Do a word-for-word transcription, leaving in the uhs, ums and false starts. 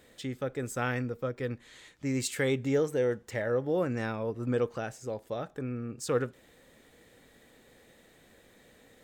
She fucking signed the fucking these trade deals that were terrible, and now the middle class is all fucked and sort of